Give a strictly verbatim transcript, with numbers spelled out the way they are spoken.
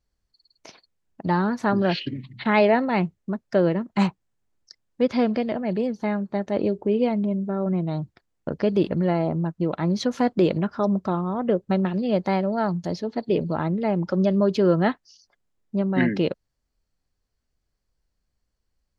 Đó, xong rồi. Hay lắm mày, mắc cười lắm à. Với thêm cái nữa mày biết sao không? Ta ta yêu quý cái onion bowl này nè, ở cái điểm là mặc dù ảnh xuất phát điểm nó không có được may mắn như người ta đúng không, tại xuất phát điểm của ảnh là một công nhân môi trường á, nhưng mà Ừ. kiểu